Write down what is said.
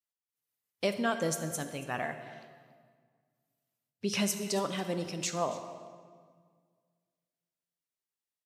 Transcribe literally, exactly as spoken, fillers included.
If not this, then something better. Because we don't have any control.